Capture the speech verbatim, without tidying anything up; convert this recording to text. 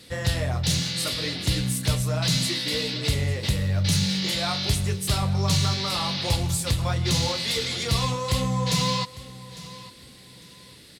Запретит сказать тебе нет и опустится плавно на пол все твое белье.